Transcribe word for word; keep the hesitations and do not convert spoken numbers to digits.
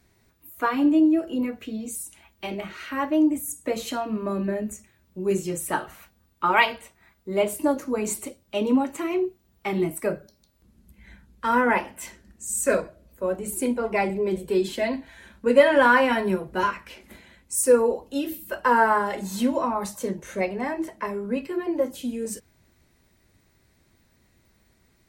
finding your inner peace and having this special moment with yourself. All right, let's not waste any more time and let's go. All right, so for this simple guided meditation, we're gonna lie on your back. So if uh, you are still pregnant, I recommend that you use